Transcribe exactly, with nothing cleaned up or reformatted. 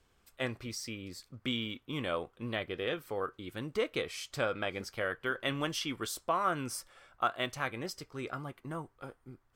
N P Cs be, you know, negative or even dickish to Megan's character. And when she responds uh, antagonistically, I'm like, no, uh,